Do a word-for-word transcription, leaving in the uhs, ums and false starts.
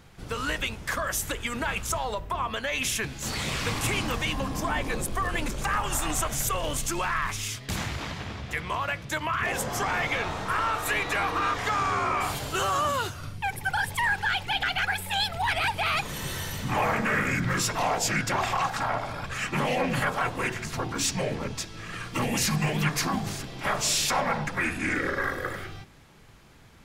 The living curse that unites all abominations! The king of evil dragons burning thousands of souls to ash! Demonic Demise Dragon, Azidahaka! It's the most terrifying thing I've ever seen! What is it? My name is Azidahaka. Long have I waited for this moment. Those who know the truth have summoned me here.